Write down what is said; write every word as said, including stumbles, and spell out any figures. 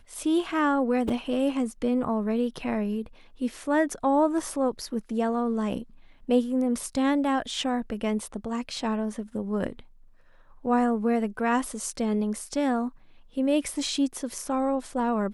See how, where the hay has been already carried, he floods all the slopes with yellow light, making them stand out sharp against the black shadows of the wood, while where the grass is standing still, he makes the sheets of sorrel flower